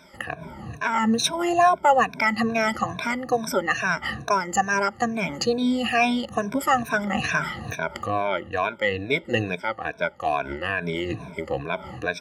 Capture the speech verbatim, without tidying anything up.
มาช่วยเล่าประวัติการทำงานของท่านกงสุลนะคะก่อนจะมารับตำแหน่งที่นี่ให้คนผู้ฟังฟังหน่อยค่ะครับก็ย้อนไปนิดนึงนะครับอาจจะก่อนหน้านี้ที่ผมรับราช